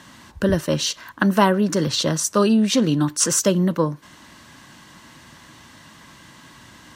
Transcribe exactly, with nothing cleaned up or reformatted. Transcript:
popular fish and very delicious, though usually not sustainable.